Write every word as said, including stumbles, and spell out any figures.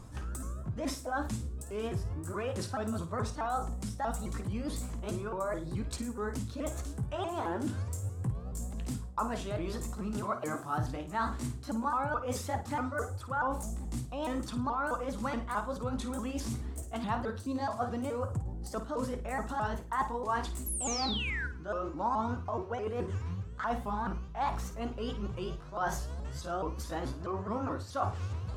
This stuff is great. It's probably the most versatile stuff you could use in your YouTuber kit. And I'm going to show you how to use it to clean your AirPods bag. Now, tomorrow is September twelfth, and tomorrow is when Apple's going to release and have their keynote of the new supposed AirPods, Apple Watch, and the long-awaited iPhone X and eight and eight Plus. So says the rumors. So